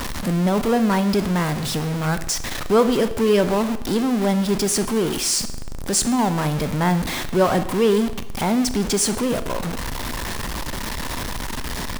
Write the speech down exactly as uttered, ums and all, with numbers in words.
The nobler-minded man, he remarked, will be agreeable even when he disagrees. The small-minded man will agree and be disagreeable.